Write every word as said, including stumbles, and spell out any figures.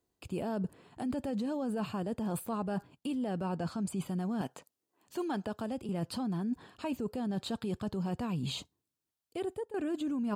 اكتئاب أن تتجاوز حالتها الصعبة إلا بعد خمس سنوات، ثم انتقلت إلى تشونان حيث كانت شقيقتها تعيش. ارتدى الرجل